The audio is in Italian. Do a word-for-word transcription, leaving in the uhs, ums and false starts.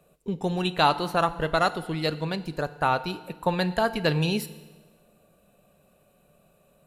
Un comunicato sarà preparato sugli argomenti trattati e commentati dal ministro